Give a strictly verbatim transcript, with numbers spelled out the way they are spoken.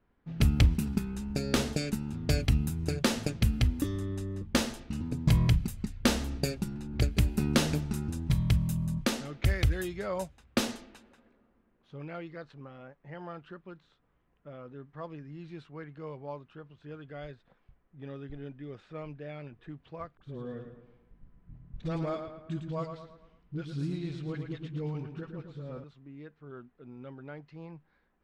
Okay, there you go. So now you got some uh, hammer-on triplets. Uh, they're probably the easiest way to go of all the triplets. The other guys, you know, they're going to do a thumb down and two plucks, or a thumb up, two plucks. This is the easiest way to get you going with triplets. Uh, this will be it for uh, number nineteen.